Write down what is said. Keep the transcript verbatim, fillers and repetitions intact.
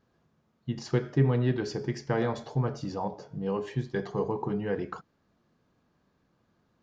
Il souhaite témoigner de cette expérience traumatisante, mais refuse d'être reconnu à l'écran.